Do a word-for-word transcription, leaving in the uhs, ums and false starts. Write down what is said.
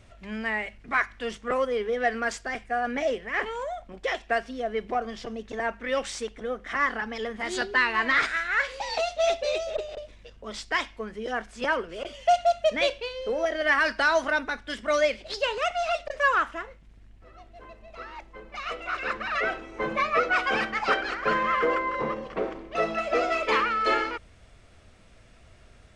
Nei, Baktus bróðir, við verðum að stækka það meira. Nú? Gætt að því að við borðum svo mikið af brjóssikru og karamellum þessa dagana. Og stækkum því ört sjálfir. Nei, þú verður að halda áfram, Baktus bróðir. Jæja, við heldum þá áfram.